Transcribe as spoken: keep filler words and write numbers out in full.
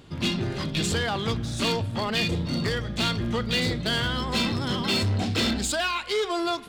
You say I look so funny every time you put me down. You say I even look